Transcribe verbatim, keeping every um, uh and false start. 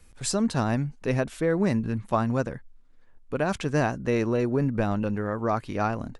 For some time they had fair wind and fine weather, but after that they lay windbound under a rocky island.